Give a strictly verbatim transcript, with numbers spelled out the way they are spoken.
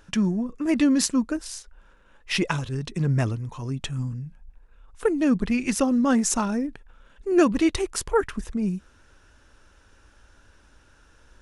Do, my dear Miss Lucas," she added in a melancholy tone, "for nobody is on my side. Nobody takes part with me."